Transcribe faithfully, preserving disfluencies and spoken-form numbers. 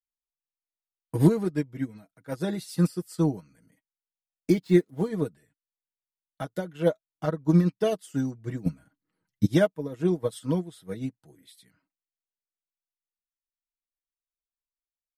Выводы Брюна оказались сенсационными. Эти выводы, а также аргументацию Брюна, я положил в основу своей повести.